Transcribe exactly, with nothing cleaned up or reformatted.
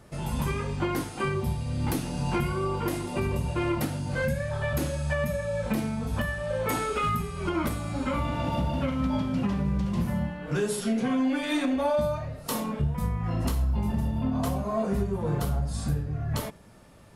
Listen to me, boys, all hear what I say.